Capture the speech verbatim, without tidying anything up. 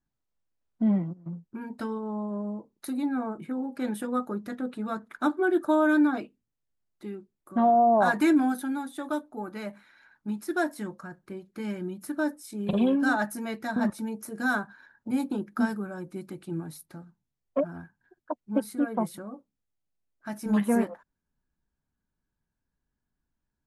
うん。うんと、次の兵庫県の小学校行った時は、あんまり変わらないっていうか、あ、ああ、でも、その小学校で、ミツバチを飼っていて、ミツバえチー、が集めたうん、蜂蜜が年に1うん。回ぐらい出てきました。え、はい。面白いで素敵だ。しょ蜂蜜。面白いです。